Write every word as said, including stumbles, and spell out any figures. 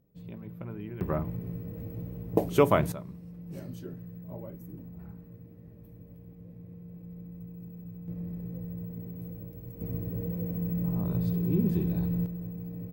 She can't make fun of the unibrow. She'll find something. Yeah, I'm sure. All wives do. Oh, that's easy then.